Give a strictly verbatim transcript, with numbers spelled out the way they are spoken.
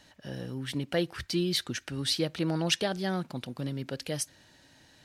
euh, où je n'ai pas écouté ce que je peux aussi appeler mon ange gardien quand on connaît mes podcasts.